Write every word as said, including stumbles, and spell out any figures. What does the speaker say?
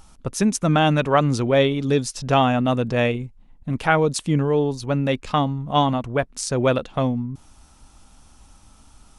But since the man that runs away lives to die another day, and cowards' funerals when they come are not wept so well at home,